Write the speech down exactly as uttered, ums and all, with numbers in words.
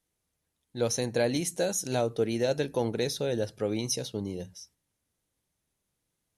Los centralistas la autoridad del Congreso de las Provincias Unidas.